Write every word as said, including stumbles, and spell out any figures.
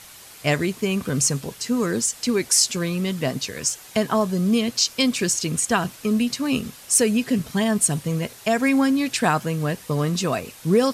Everything from simple tours to extreme adventures and all the niche, interesting stuff in between. So you can plan something that everyone you're traveling with will enjoy. Real